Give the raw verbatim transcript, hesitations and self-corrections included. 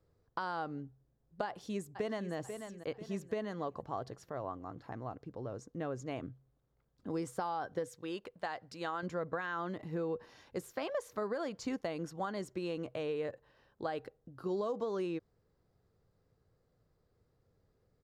Um, but he's been in this, he's been in local politics for a long, long time. A lot of people knows, know his name. We saw this week that Deondra Brown, who is famous for really two things. One is being a like globally